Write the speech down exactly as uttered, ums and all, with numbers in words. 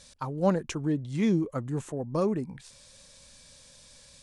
I want it to rid you of your forebodings.